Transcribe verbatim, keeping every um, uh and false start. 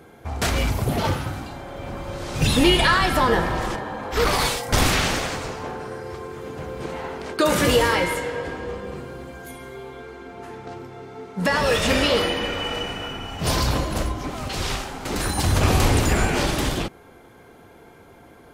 Need eyes on him. Go for the eyes. Valor to me.